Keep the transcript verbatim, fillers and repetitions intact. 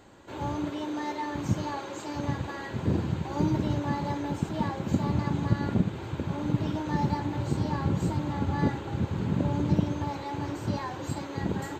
ఓం హ్రీం రమస్య ఔషనమ ఓం హ్రీం రమస్య ఔషనమ ఓం హ్రీం రమస్య ఔషనమ ఓం హ్రీం రమస్య ఔషనమ